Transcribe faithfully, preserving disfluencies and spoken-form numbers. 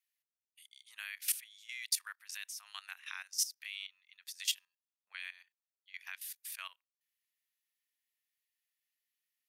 you know, for you to represent someone that has been in a position where you have felt